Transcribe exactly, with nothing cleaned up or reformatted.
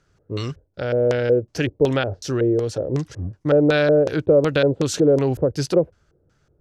Mm. Eh, triple mastery och så. Mm. Men eh, utöver den så skulle jag nog faktiskt dra